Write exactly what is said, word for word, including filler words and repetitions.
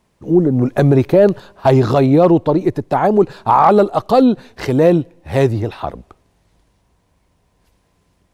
نقول انه الامريكان هيغيروا طريقة التعامل على الاقل خلال هذه الحرب.